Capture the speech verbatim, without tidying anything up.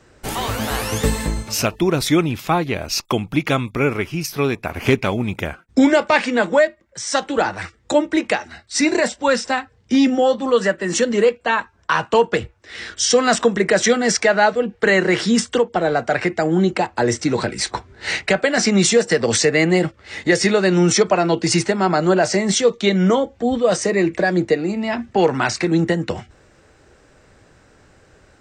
Saturación y fallas complican preregistro de tarjeta única. Una página web saturada, complicada, sin respuesta y módulos de atención directa a tope. Son las complicaciones que ha dado el preregistro para la tarjeta única al estilo Jalisco, que apenas inició este doce de enero. Y así lo denunció para Notisistema Manuel Asensio, quien no pudo hacer el trámite en línea por más que lo intentó.